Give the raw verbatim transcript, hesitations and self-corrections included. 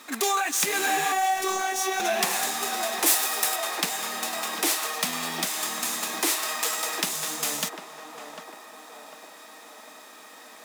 Дурачины! Дурачины!